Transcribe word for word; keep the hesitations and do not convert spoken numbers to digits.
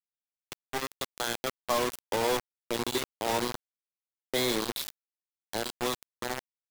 house of Henley-on-Thames and was known